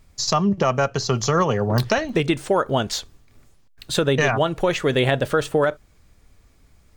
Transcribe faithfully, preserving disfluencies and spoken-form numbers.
some dub episodes earlier, weren't they? They did four at once. So they did yeah. one push where they had the first four episodes.